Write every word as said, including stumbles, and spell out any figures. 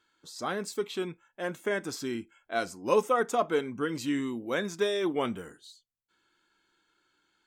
science fiction, and fantasy as Lothar Tuppen brings you Wednesday Wonders.